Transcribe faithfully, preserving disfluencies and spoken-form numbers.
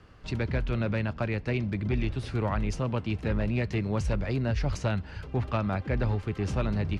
اشتباكات بين قريتين بقبلي تسفر عن إصابة ثمانية وسبعين شخصا وفق ما أكده في اتصال هاتفي